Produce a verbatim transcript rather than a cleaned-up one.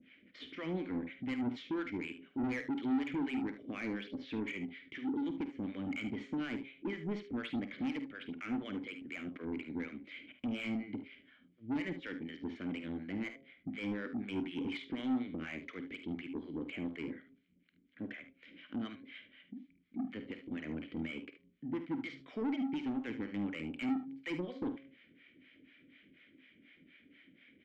stronger than with surgery, where it literally requires a surgeon to look at someone and decide, is this person the kind of person I'm going to take to the operating room? And when a surgeon is deciding on that, there may be a strong bias toward picking people who look healthier. Okay. Um, the fifth point I wanted to make, the, the discordance these authors are noting, and they've also